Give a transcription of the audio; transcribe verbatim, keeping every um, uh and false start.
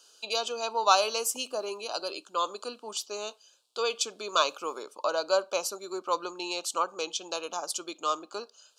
Media जो है वो वायरलेस ही करेंगे। अगर इकोनॉमिकल पूछते हैं तो इट शुड बी माइक्रोवेव, और अगर पैसों की कोई प्रॉब्लम नहीं है, it's not mention that it has to be economical,